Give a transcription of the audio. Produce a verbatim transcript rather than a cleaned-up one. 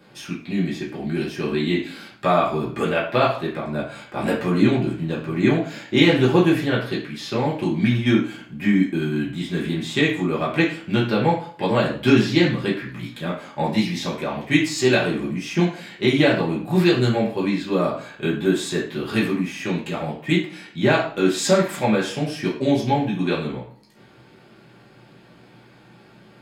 soutenu, mais c'est pour mieux la surveiller, par Bonaparte et par, Na- par Napoléon, devenu Napoléon, et elle redevient très puissante au milieu du euh, dix-neuvième siècle, vous le rappelez, notamment pendant la Deuxième République. Hein. En dix-huit cent quarante-huit, c'est la Révolution, et il y a dans le gouvernement provisoire euh, de cette Révolution de quarante-huit, il y a euh, cinq francs-maçons sur onze membres du gouvernement.